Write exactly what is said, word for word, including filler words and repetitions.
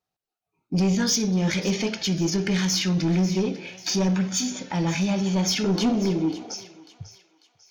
Les ingénieurs effectuent des opérations de levée qui aboutissent à la réalisation d'une minute.